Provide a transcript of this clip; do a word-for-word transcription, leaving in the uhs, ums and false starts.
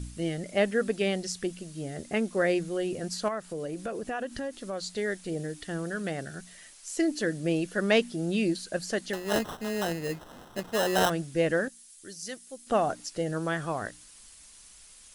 Then Edra began to speak again, and gravely and sorrowfully, but without a touch of austerity in her tone or manner, censured me for making use of such a irrational language, and for allowing bitter, resentful thoughts to enter my heart.